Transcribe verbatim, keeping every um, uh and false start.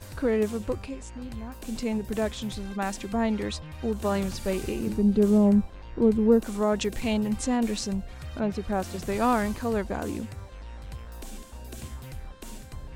Creative, a bookcase need not contain the productions of the master binders. Old volumes by Ibn de Rome, or the work of Roger Payne and Sanderson, unsurpassed as they are in color value.